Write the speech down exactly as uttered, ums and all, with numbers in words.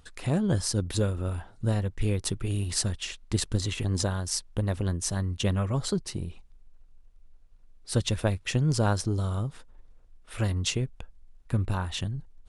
careless observer there appear to be such dispositions as benevolence and generosity, such affections as love, friendship, compassion,